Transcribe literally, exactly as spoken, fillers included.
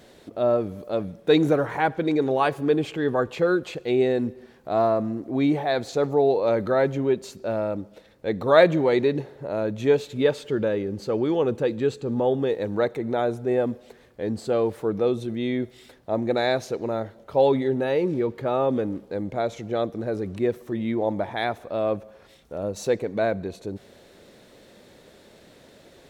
of, of things that are happening in the life and ministry of our church, and um, we have several uh, graduates um, that graduated uh, just yesterday, and so we want to take just a moment and recognize them. And so for those of you, I'm going to ask that when I call your name, you'll come, and, and Pastor Jonathan has a gift for you on behalf of uh, Second Baptist. And